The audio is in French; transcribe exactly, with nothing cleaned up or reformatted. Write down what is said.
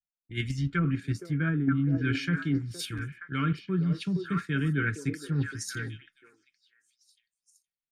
Les visiteurs du festival élisent chaque édition leur exposition préférée de la section officielle.